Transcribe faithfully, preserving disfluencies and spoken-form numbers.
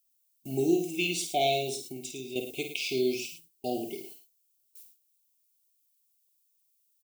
move these files into the Pictures folder.